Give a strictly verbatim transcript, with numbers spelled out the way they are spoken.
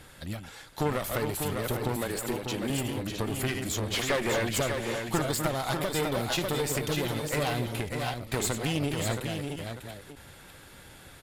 con Raffaele Fitto, con Maria Stella Gelmini, con Vittorio Feltri, sono cercati di realizzare quello che stava accadendo nel centrodestra italiano e anche Matteo Salvini e anche